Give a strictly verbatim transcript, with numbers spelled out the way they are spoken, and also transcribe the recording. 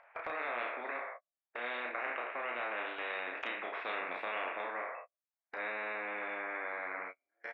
اتفرج على الكورة. أه بحب اتفرج على ال- الكيك بوكسر، المصارعة الحرة. أه